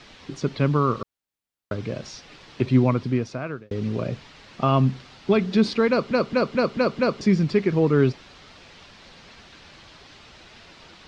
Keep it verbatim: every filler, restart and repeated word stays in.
September, or, I guess, if you want it to be a Saturday anyway. Um, like just straight up, nope, nope, nope, nope, nope. Season ticket holders